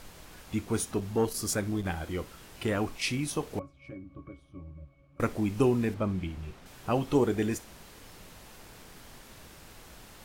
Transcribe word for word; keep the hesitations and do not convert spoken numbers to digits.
di questo boss sanguinario che ha ucciso quasi cento persone, fra cui donne e bambini, autore delle